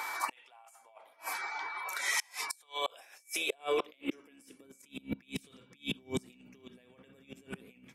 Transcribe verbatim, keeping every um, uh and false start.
the class body. So C out, enter principal C in P, so the P goes into like whatever user will enter